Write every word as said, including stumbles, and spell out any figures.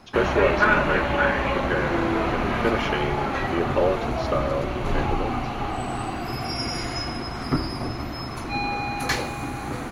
specializing in making okay, finishing Neapolitan-style mandolins.